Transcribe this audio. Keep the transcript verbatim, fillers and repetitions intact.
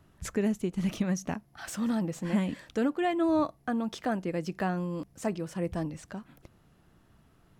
作らせていただきました。あ、そうなんですね、はい、どのくらいの、あの期間というか時間作業されたんですか？